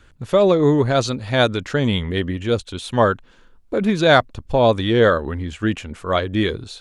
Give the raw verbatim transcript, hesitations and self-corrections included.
The fellow who hasn't had the training may be just as smart, but he's apt to paw the air when he's reaching for ideas.